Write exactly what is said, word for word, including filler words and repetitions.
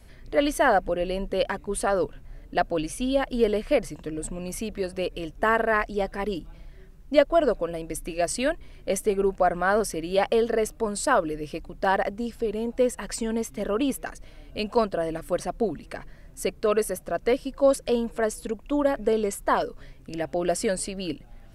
realizada por el ente acusador, la policía y el ejército en los municipios de El Tarra y Acarí. De acuerdo con la investigación, este grupo armado sería el responsable de ejecutar diferentes acciones terroristas en contra de la fuerza pública, sectores estratégicos e infraestructura del Estado y la población civil.